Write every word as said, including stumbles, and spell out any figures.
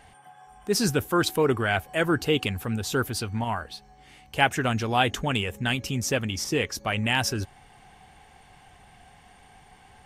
This is the first photograph ever taken from the surface of Mars, captured on July twentieth, nineteen seventy-six by NASA's